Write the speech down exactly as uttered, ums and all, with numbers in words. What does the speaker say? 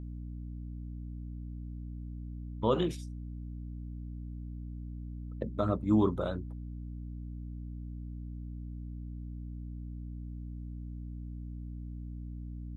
خالص. بحبها بيور بقى انت.